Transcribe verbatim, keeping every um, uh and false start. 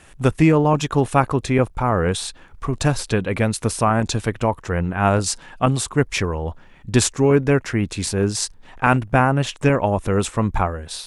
The theological faculty of Paris protested against the scientific doctrine as unscriptural, destroyed their treatises, and banished their authors from Paris.